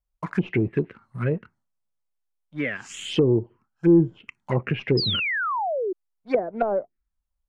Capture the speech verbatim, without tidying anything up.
orchestrated, right? Yeah. So who's orchestrating it? Yeah, no,